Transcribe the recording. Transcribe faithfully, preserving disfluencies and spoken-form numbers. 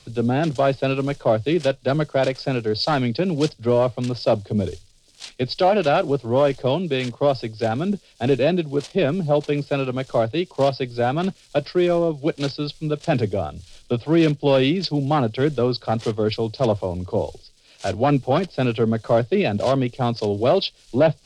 to demand by Senator McCarthy that Democratic Senator Symington withdraw from the subcommittee. It started out with Roy Cohn being cross-examined, and it ended with him helping Senator McCarthy cross-examine a trio of witnesses from the Pentagon, the three employees who monitored those controversial telephone calls. At one point, Senator McCarthy and Army Counsel Welch left